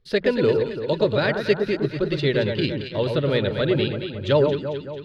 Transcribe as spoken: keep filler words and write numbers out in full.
సెకన్లో ఒక వాట్ శక్తి ఉత్పత్తి చేయడానికి అవసరమైన పనిని జౌల్